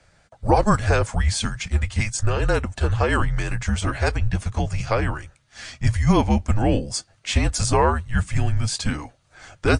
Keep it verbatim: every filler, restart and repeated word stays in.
Robert Half research indicates nine out of ten hiring managers are having difficulty hiring. If you have open roles, chances are you're feeling this too. That's